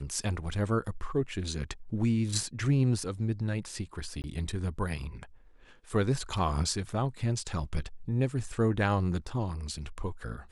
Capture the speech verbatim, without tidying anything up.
and whatever approaches it weaves dreams of midnight secrecy into the brain. For this cause, if thou canst help it, never throw down the tongs and poker.